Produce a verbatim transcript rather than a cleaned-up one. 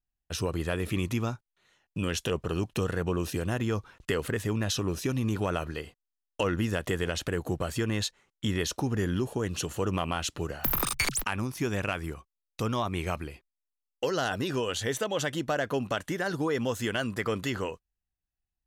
Suavidad definitiva. Nuestro producto revolucionario te ofrece una solución inigualable. Olvídate de las preocupaciones y descubre el lujo en su forma más pura. Anuncio de radio. Tono amigable. Hola amigos, estamos aquí para compartir algo emocionante contigo.